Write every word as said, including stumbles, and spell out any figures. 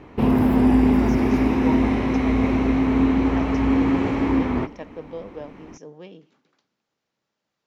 because he's warm and contactable while he's away.